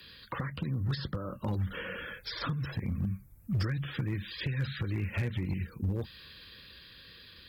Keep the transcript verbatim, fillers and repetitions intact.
crackling whisper of something dreadfully, fearfully heavy walking.